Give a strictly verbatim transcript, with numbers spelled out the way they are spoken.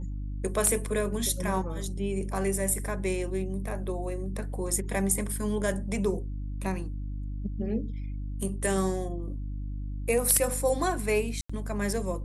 Eu passei por alguns traumas Caramba. de alisar esse cabelo e muita dor e muita coisa. E para mim sempre foi um lugar de dor, para mim. Uhum. Então, eu, se eu for uma vez, nunca mais eu volto.